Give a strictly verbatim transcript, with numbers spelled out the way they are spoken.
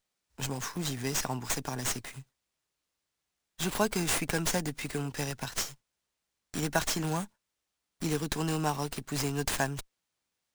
Je m'en fous, j'y vais, c'est remboursé par la sécu. Je crois que je suis comme ça depuis que mon père est parti. Il est parti loin, il est retourné au Maroc épouser une autre femme.